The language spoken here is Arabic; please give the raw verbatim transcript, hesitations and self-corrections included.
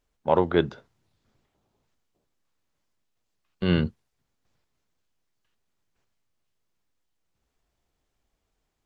معروف جدا. امم.